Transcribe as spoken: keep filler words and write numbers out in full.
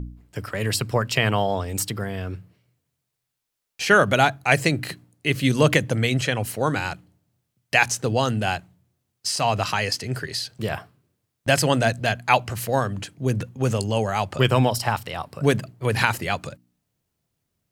the creator support channel, Instagram. Sure, but I, I think if you look at the main channel format, that's the one that saw the highest increase. Yeah. That's the one that that outperformed with with a lower output. With almost half the output. With with half the output.